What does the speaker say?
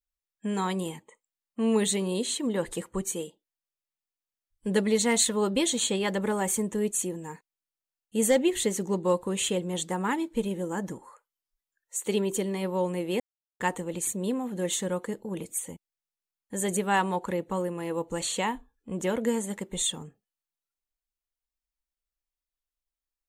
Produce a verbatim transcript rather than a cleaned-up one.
Но нет, мы же не ищем легких путей. До ближайшего убежища я добралась интуитивно и, забившись в глубокую щель между домами, перевела дух. Стремительные волны ветра катывались мимо вдоль широкой улицы, задевая мокрые полы моего плаща, дергая за капюшон.